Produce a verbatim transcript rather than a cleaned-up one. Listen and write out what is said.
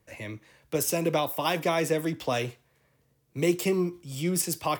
him, but send about five guys every play, make him use his pocket